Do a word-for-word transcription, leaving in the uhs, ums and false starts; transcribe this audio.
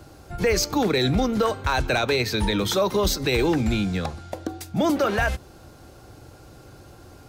Descubre el mundo a través de los ojos de un niño. Mundo Lat